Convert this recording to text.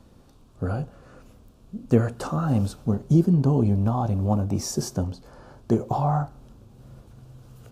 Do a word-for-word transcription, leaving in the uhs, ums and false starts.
right? There are times where even though you're not in one of these systems, there are